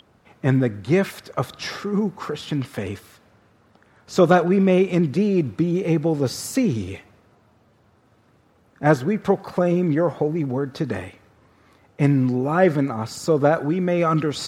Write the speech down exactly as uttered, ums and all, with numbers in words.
and the gift of true Christian faith, so that we may indeed be able to see, as we proclaim your holy word today, enliven us so that we may understand